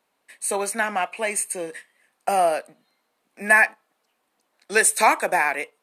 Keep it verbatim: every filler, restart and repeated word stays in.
So it's not my place to uh, not, let's talk about it.